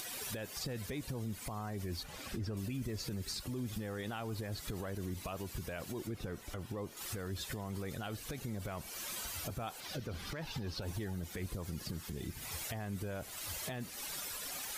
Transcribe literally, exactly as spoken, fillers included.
that said Beethoven five is, is elitist and exclusionary, and I was asked to write a rebuttal to that, which I, I wrote very strongly. And I was thinking about about the freshness I hear in a Beethoven symphony, and uh, and